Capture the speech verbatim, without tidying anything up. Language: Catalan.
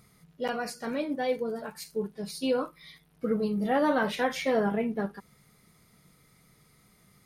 L'abastament d'aigua de l'exportació provindrà de la xarxa de reg del camp.